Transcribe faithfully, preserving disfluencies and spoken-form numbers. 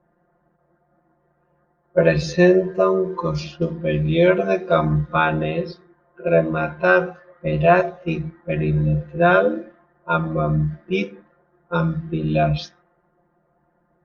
Presenta un cos superior de campanes rematat per àtic perimetral amb ampit amb pilastra.